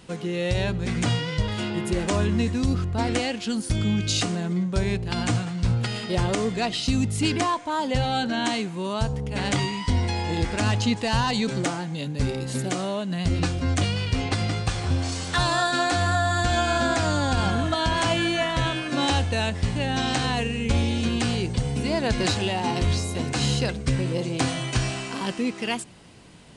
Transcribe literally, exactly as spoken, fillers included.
Богемы, где вольный дух повержен скучным бытом, я угощу тебя паленой водкой и прочитаю пламенный сонет. А, моя Мата-Хари, где же ты шляешься, черт побери? А ты красивая.